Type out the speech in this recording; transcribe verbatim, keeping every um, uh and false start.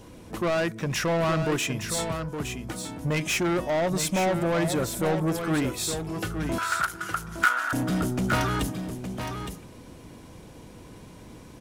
Ride, control on bushings. Make sure all the small voids are filled with grease.